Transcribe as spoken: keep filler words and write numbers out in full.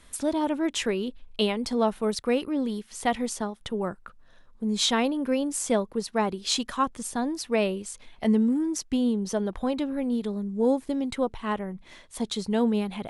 slid out of her tree, and, to Lafour's great relief, set herself to work. When the shining green silk was ready, she caught the sun's rays and the moon's beams on the point of her needle and wove them into a pattern such as no man had